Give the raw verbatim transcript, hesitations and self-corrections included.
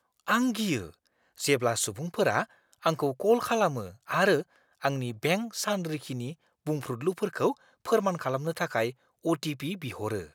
आं गियो जेब्ला सुबुंफोरा आंखौ कल खालामो आरो आंनि बेंक सानरिखिनि बुंफ्रुदलुफोरखौ फोरमान खालामनो थाखाय अ.टि.पि. बिहरो।